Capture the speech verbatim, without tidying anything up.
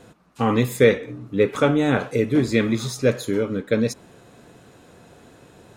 En effet, les première et deuxième législatures ne connaissent